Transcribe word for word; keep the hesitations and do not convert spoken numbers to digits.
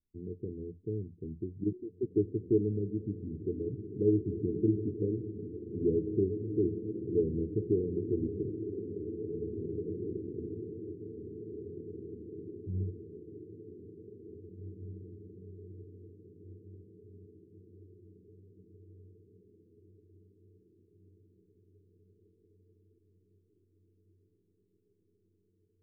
No conozco, entonces yo pienso que eso fue lo más difícil, tomar la decisión principal y ya después, pues, lo demás se fue dando solito.